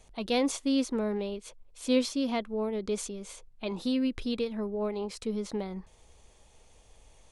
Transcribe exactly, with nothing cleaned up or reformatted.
Against these mermaids, Circe had warned Odysseus, and he repeated her warnings to his men.